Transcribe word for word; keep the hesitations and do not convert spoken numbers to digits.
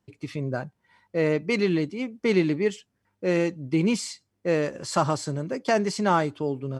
perspektifinden e, belirlediği belirli bir e, deniz e, sahasının da kendisine ait olduğuna